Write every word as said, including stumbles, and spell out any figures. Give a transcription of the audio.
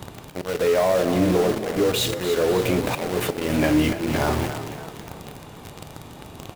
where they are, and you, Lord, by your Spirit, are working powerfully in them even now.